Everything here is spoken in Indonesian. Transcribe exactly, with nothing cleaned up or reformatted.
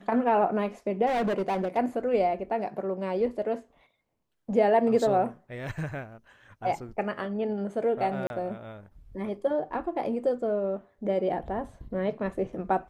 kan kalau naik sepeda dari tanjakan seru ya, kita nggak perlu ngayuh terus jalan gitu loh, Langsung ya kayak langsung kena angin seru kan Heeh, gitu. heeh. Nah itu aku kayak gitu tuh dari atas naik masih sempat